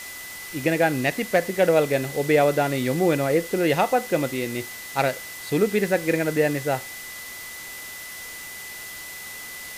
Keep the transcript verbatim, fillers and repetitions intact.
ඉගෙන ගන්න නැති පැතිකඩවල් ගැන ඔබේ අවධානය යොමු වෙනවා. ඒත් තුළ යහපත්කම තියෙන්නේ අර සුළු පිරිසක් ඉගෙන ගන්න දෙයක් නිසා